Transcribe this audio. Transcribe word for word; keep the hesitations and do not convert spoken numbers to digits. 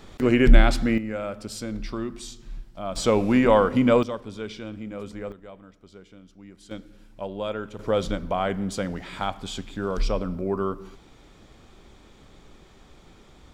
He didn't ask me uh, to send troops. Uh, so we are, he knows our position, he knows the other governor's positions. We have sent a letter to President Biden saying we have to secure our southern border.